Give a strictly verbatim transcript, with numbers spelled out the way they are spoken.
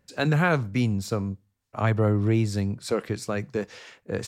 And there have been some eyebrow-raising circuits like the uh,